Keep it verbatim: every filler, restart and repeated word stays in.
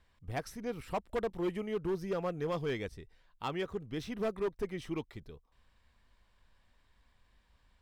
ভ্যাকসিনের সবকটা প্রয়োজনীয় ডোজই আমার নেওয়া হয়ে গেছে। আমি এখন বেশিরভাগ রোগ থেকেই সুরক্ষিত।